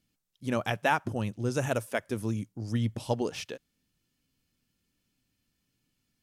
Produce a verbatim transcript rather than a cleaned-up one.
you know, at that point, Liza had effectively republished it.